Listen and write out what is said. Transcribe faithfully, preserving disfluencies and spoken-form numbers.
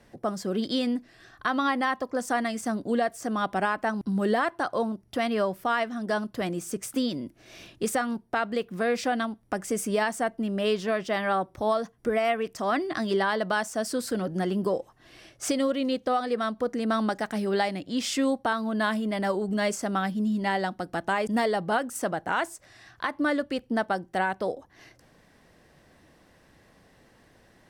upang suriin ang mga natuklasan ng isang ulat sa mga paratang mula taong twenty oh five hanggang twenty sixteen. Isang public version ng pagsisiyasat ni Major General Paul Brereton ang ilalabas sa susunod na linggo. Sinuri nito ang limampu't limang magkakahiwalay na issue, pangunahin na nauugnay sa mga hinihinalang pagpatay na labag sa batas at malupit na pagtrato.